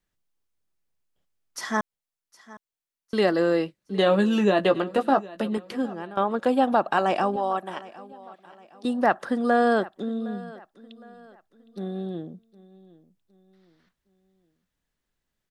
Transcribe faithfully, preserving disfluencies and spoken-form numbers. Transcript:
ใช่ เหลือเลย เดี๋ยวมันเหลือ เดี๋ยวมันก็แบบไปนึกถึงอะเนาะ มันก็ยังแบบอาลัยอาวรณ์อะ ยิ่งแบบเพิ่งเลิก อืม อืม